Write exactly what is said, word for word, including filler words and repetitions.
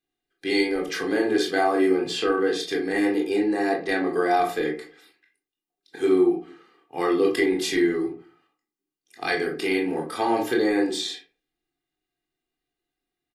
being of tremendous value and service to men in that demographic who are looking to either gain more confidence,